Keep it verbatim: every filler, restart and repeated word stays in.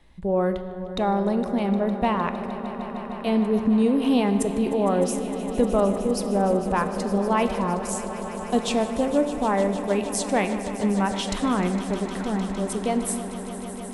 Bored, Darling clambered back, and with new hands at the oars, the boat was rowed back to the lighthouse, a trip that required great strength and much time, for the current was against them.